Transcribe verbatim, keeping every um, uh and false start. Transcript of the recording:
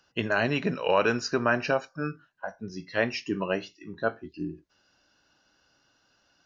In einigen Ordensgemeinschaften hatten sie kein Stimmrecht im Kapitel.